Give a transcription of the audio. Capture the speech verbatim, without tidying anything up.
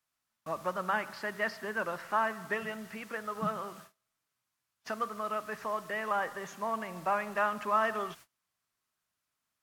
What Brother Mike said yesterday, there are five billion people in the world. Some of them are up before daylight this morning, bowing down to idols.